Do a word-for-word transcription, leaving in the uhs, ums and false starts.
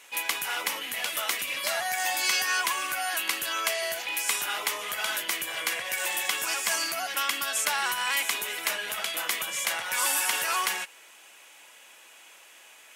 I will never give up. Hey, I will run the race. I will run the race. With the Lord by my side. With the Lord by my side. No, no.